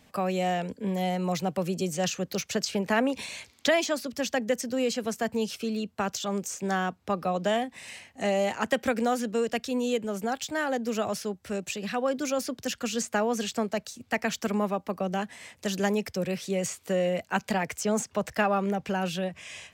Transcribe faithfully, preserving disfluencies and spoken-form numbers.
koje, można powiedzieć, zeszły tuż przed świętami. Część osób też tak decyduje się w ostatniej chwili, patrząc na pogodę, a te prognozy były takie niejednoznaczne, ale dużo osób przyjechało i dużo osób też korzystało. Zresztą taki, taka sztormowa pogoda też dla niektórych jest atrakcją. Spotkałam na plaży